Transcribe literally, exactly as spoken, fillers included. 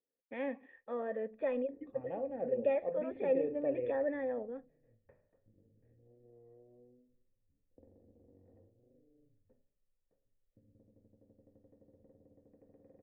हैं? और चाइनीज में खाना बना रहे पता, हो, गैस अब भी करो सोच रहे चाइनीज हो में मैंने तले। क्या बनाया होगा।